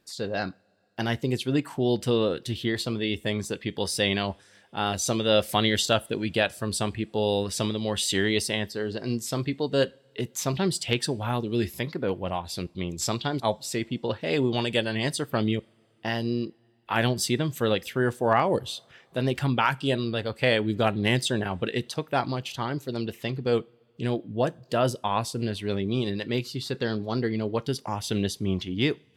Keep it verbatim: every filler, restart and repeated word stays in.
to them. And I think it's really cool to to hear some of the things that people say, you know, uh, some of the funnier stuff that we get from some people, some of the more serious answers, and some people that it sometimes takes a while to really think about what awesome means. Sometimes I'll say people, hey, we want to get an answer from you. And I don't see them for like three or four hours. Then they come back again and like, okay, we've got an answer now. But it took that much time for them to think about, you know, what does awesomeness really mean? And it makes you sit there and wonder, you know, what does awesomeness mean to you?